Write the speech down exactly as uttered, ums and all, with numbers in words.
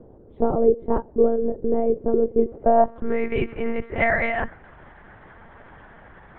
Charlie Chaplin made some of his first movies in this area.